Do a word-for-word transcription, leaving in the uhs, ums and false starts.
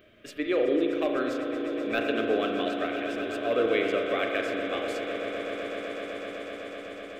This video only covers method number one, mouse broadcasting. There's other ways of broadcasting the mouse.